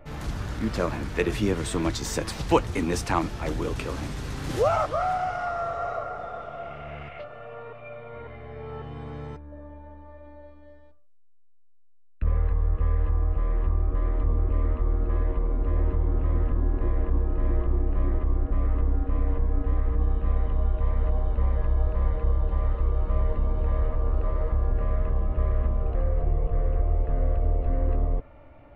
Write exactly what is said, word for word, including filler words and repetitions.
You tell him that if he ever so much as sets foot in this town, I will kill him.